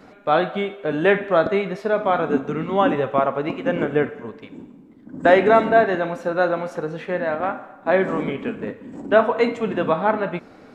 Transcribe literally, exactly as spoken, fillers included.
پاره کې لیډ پراته د سره لپاره د درنوالي لپاره په دې کې دنه لیډ پروت دی. ډایګرام دا دی زموږ سره دا زموږ سره څه شی دی هغه هایډرومیټر دی. دا خو اکچولی د بهر نه